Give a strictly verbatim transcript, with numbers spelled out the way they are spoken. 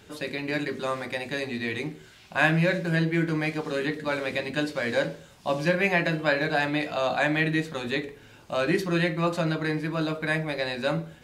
Second year diploma mechanical engineering. I am here to help you to make a project called Mechanical Spider. Observing at a spider, I, may, uh, I made this project. Uh, this project works on the principle of crank mechanism.